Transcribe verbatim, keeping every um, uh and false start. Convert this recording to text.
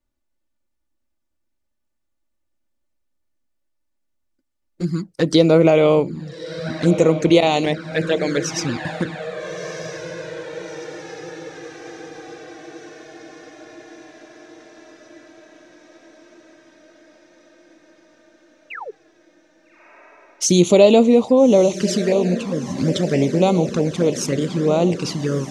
Ujú, entiendo, claro, interrumpiría nue nuestra conversación. Sí, fuera de los videojuegos, la verdad es que sí veo mucho mucha película, me gusta mucho ver series igual, qué sé yo.